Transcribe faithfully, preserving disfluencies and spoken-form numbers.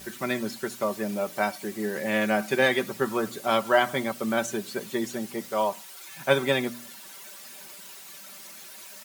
Church, my name is Chris Causey. I'm the pastor here, and uh, today I get the privilege of wrapping up a message that Jason kicked off at the beginning of